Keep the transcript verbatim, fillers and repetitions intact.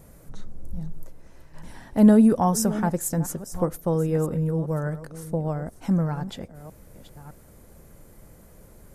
Yeah. I know you also have extensive portfolio in your work for hemorrhagic